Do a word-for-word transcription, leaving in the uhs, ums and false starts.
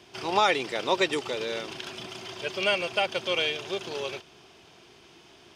Ну, маленькая, но гадюка, да. Это, наверное, та, которая выплыла.